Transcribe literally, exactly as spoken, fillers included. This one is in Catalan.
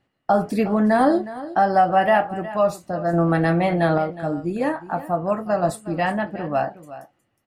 El tribunal elevarà proposta de nomenament a l'alcaldia a favor de l'aspirant aprovat.